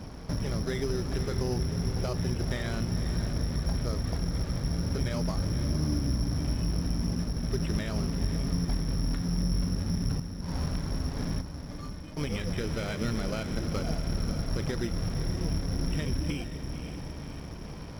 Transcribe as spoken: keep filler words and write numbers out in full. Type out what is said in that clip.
you know, regular, typical stuff in Japan. The, the mailbox. Put your mail in. Filming it because uh, I learned my lesson, but like every ten feet